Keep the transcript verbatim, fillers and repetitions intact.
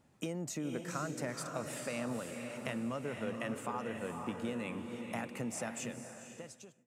into the context of family and motherhood and fatherhood beginning at conception. That's just